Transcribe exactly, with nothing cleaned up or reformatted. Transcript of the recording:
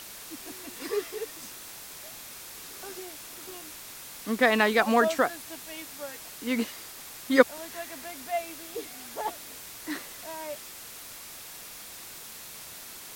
Okay. Okay, now you got more truck. You, you. I look like a big baby.